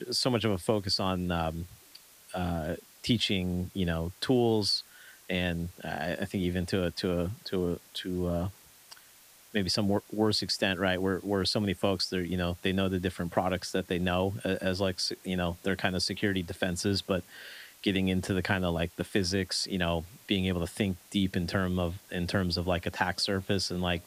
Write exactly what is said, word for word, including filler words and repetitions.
so much of a focus on um, uh, teaching, you know, tools, and I, I think even to a to a to a to a, maybe some wor worse extent, right? Where where so many folks, they're you know they know the different products that they know as like you know they're kind of security defenses, but getting into the kind of like the physics, you know, being able to think deep in term of in terms of like attack surface and like